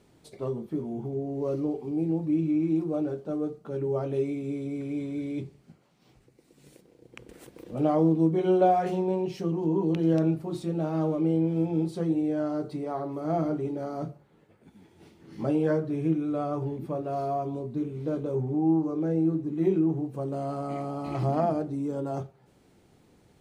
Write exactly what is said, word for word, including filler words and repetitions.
نستغفره ونؤمن به ونتوكل عليه ونعوذ بالله من شرور أنفسنا ومن سيئات أعمالنا من يهده الله فلا مضل له ومن يضلله فلا هادي له